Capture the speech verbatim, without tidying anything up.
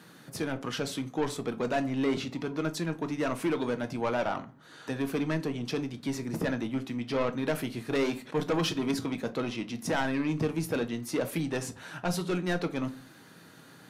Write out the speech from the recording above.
al processo in corso per guadagni illeciti per donazioni al quotidiano filogovernativo Al-Ahram. In riferimento agli incendi di chiese cristiane degli ultimi giorni, Rafik Creik, portavoce dei vescovi cattolici egiziani, in un'intervista all'agenzia Fides ha sottolineato che non